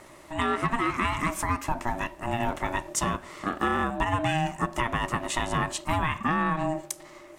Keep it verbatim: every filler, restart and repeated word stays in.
No, I haven't. I, I, I forgot to approve it. I need to approve it. So, um, but it'll be up there by the time the show's launched. Anyway, um,